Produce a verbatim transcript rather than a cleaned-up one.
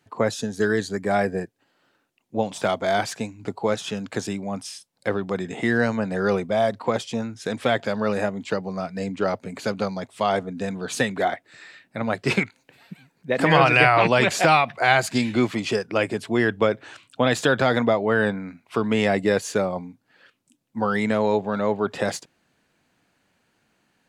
questions. There is the guy that won't stop asking the question because he wants everybody to hear him, and they're really bad questions. In fact, I'm really having trouble not name dropping because I've done like five in Denver, same guy. And I'm like, dude, that come on now, like stop asking goofy shit. Like it's weird. But when I start talking about wearing, for me, I guess, um, merino over and over, test